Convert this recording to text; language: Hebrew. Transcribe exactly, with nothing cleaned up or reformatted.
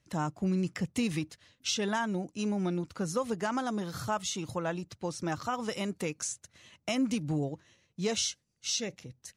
הקומוניקטיבית שלנו עם אומנות כזו, וגם על המרחב שיכולה לתפוס, מאחר ואין טקסט, אין דיבור, יש שקט.